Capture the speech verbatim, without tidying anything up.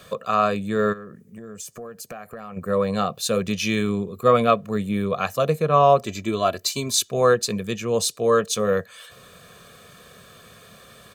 uh, your your sports background growing up. So did you, growing up, were you athletic at all? Did you do a lot of team sports, individual sports, or